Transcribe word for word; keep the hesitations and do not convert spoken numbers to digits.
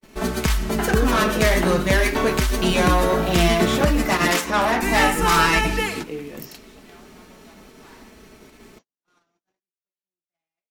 To come on here and do a very quick video and show you guys how I pass my